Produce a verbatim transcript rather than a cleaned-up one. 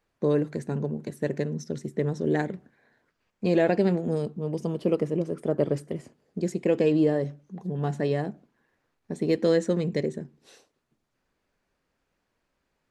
todos los que están como que cerca de nuestro sistema solar. Y la verdad que me, me- me gusta mucho lo que son los extraterrestres. Yo sí creo que hay vida de- como más allá, así que todo eso me interesa.